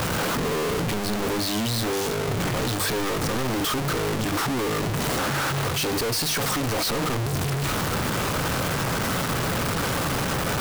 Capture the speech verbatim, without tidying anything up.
euh, Guns N' Roses, euh, ouais, ils ont fait euh, pas mal de trucs, euh, du coup euh, j'ai été assez surpris de voir ça quoi.